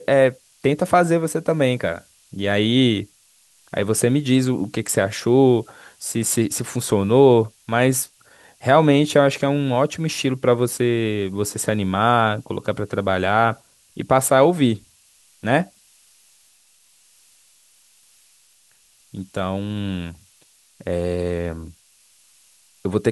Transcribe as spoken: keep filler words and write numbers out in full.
é, tenta fazer você também, cara. E aí, aí você me diz o, o que que você achou, se, se, se funcionou, mas realmente eu acho que é um ótimo estilo para você você se animar, colocar para trabalhar e passar a ouvir, né? Então, é, eu vou ter